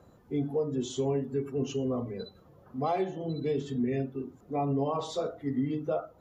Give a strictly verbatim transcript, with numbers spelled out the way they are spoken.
em condições de funcionamento. Mais um investimento na nossa querida